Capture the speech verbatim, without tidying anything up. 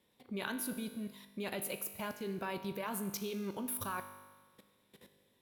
mir anzubieten, mir als Expertin bei diversen Themen und Fragen